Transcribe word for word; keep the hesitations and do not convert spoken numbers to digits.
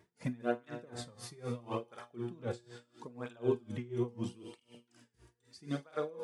generalmente asociado a otras culturas, como el laúd griego buzuki. Sin embargo,